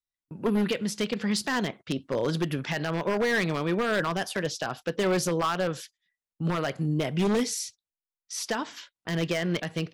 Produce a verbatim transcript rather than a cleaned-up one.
we would get mistaken for Hispanic people. It would depend on what we're wearing and when we were and all that sort of stuff. But there was a lot of more like nebulous stuff. And again, I think